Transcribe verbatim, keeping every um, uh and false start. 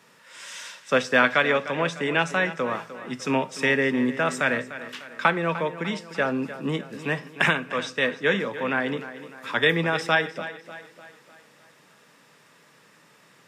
そして明かりを灯していなさいとはいつも聖霊に満たされ、神の子クリスチャンにですねとして良い行いに励みなさいと